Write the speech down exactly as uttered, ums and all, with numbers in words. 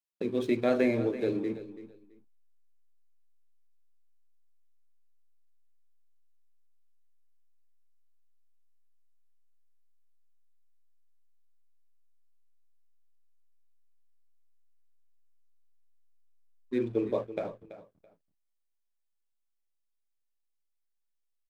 तेरे को सिखा देंगे बहुत जल्दी। बिल्कुल पक्का।